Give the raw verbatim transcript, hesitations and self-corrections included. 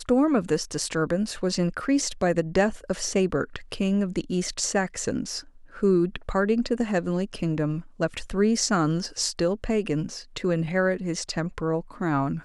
storm of this disturbance was increased by the death of Sabert, king of the East Saxons, who, departing to the heavenly kingdom, left three sons, still pagans, to inherit his temporal crown.